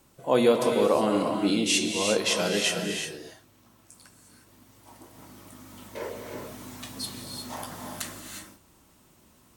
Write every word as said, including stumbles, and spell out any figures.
آیات قرآن به این شیوه ها اشاره شده.